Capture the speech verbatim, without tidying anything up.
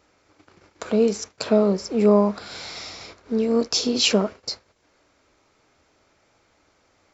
Please close your new T-shirt.